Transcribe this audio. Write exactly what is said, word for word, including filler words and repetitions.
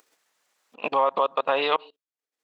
बहुत बहुत बधाई हो।